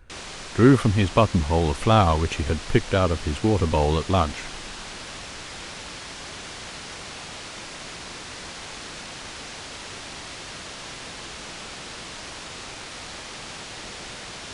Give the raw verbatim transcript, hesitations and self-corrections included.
drew from his buttonhole a flower which he had picked out of his water bowl at lunch.